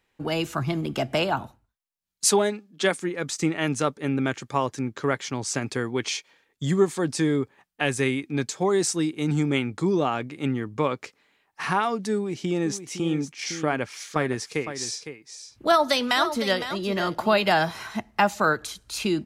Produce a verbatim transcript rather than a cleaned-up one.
way for him to get bail. So when Jeffrey Epstein ends up in the Metropolitan Correctional Center, which you referred to as a notoriously inhumane gulag in your book, how do he and his he team his try to fight his case? Fight his case? Well, they mounted, well, they mounted a, you know, a, quite a effort to